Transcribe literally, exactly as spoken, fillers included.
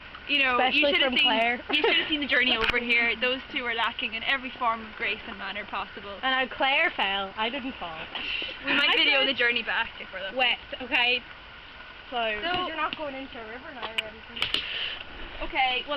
You know, Especially you should have seen Claire. you should have seen the journey over here. Those two are lacking in every form of grace and manner possible. And uh, Claire fell. I didn't fall. We might I video the journey back if we're lucky. Wet, okay. So, so you're not going into a river now or anything. Okay, well